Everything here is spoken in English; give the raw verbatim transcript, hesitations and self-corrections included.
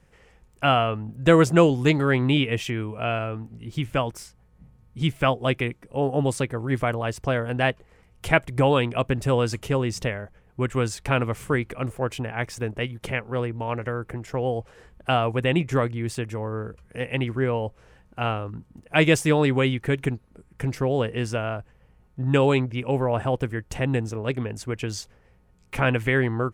um, there was no lingering knee issue. Um, he felt he felt like a almost like a revitalized player, and that kept going up until his Achilles tear, which was kind of a freak, unfortunate accident that you can't really monitor or control uh, with any drug usage or any real. Um, I guess the only way you could con- control it is uh, knowing the overall health of your tendons and ligaments, which is kind of very mur-